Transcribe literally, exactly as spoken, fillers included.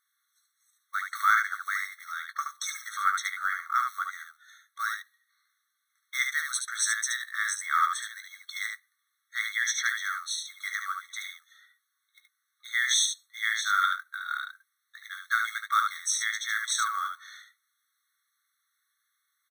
like glad in a way and be like, okay, if I'm taking my I don't want him. But if it was presented as the option that you get, hey, here's Trey Jones, you get him on your team. Here's here's uh, uh you know, Dougie McBuckets, here's Jeremy Soma.